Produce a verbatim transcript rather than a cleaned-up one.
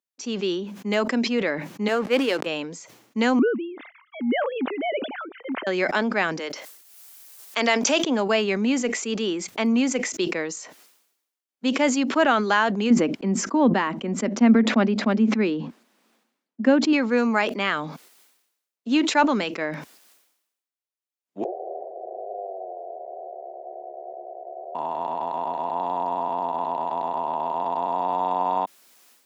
T V, no computer, no video games, no movies. You're ungrounded. And I'm taking away your music C Ds and music speakers. Because you put on loud music in school back in September twenty twenty-three. Go to your room right now. You troublemaker.